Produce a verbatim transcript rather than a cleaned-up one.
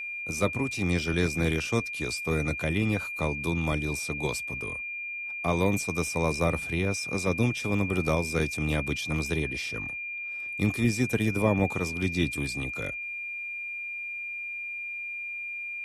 За прутьями железной решетки, стоя на коленях, колдун молился Господу. Алонсо де Салазар Фриас задумчиво наблюдал за этим необычным зрелищем. Инквизитор едва мог разглядеть узника.